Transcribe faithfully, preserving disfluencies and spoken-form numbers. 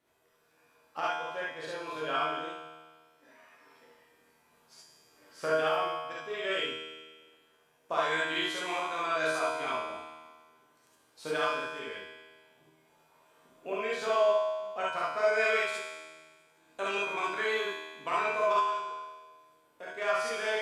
ਅੱਜ ਉੱਥੇ ਕਿਸੇ ਨੂੰ ਸਜ਼ਾ ਮਿਲੀ, ਸਜ਼ਾ ਦਿੱਤੀ ਗਈ ਭਾਈ ਰਣਜੀਤ ਸਿੰਘ ਤੇ ਉਹਨਾਂ ਦੇ ਸਾਥੀਆਂ ਨੂੰ ਸਜ਼ਾ ਦਿੱਤੀ ਗਈ। ਉੱਨੀ ਸੌ ਅਠੱਤਰ ਦੇ ਵਿੱਚ ਮੁੱਖ ਮੰਤਰੀ ਬਣਨ ਤੋਂ ਬਾਅਦ ਇਕਿਆਸੀ ਦੇ